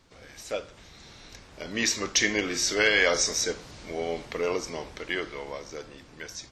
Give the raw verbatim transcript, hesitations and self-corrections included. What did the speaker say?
Sad, mi smo činili sve, ja sam se u ovom prelaznom periodu, ova zadnjih mjeseci